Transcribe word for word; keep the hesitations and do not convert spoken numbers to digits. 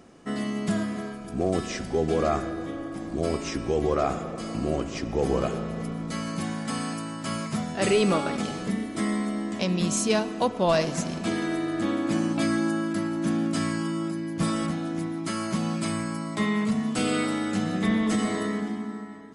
Moć govora, moć govora, moć govora. Rimovanje. Emisija o poeziji.